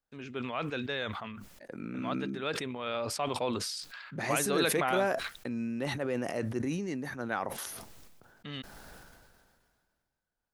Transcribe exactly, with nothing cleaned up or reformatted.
مش بالمعدل ده يا محمد، المعدل دلوقتي م- صعب خالص. بحس وعايز ان اقول لك مع الفكره ان احنا بقينا قادرين ان احنا نعرف. مم.